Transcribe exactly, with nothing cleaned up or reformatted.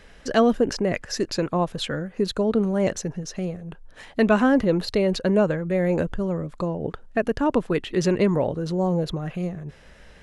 His elephant's neck sits an officer, his golden lance in his hand, and behind him stands another bearing a pillar of gold, at the top of which is an emerald as long as my hand.